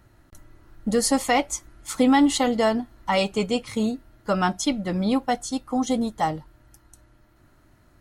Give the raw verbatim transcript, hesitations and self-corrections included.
De ce fait, Freeman-Sheldon a été décrit comme un type de myopathie congénitale.